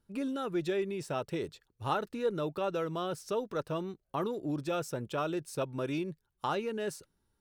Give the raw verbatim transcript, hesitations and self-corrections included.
કારગીલના વિજયની સાથે જ, ભારતીય નૌકાદળમાં સૌ પ્રથમ અણુઊર્જા સંચાલિત સબમરીન આઈ એન એસ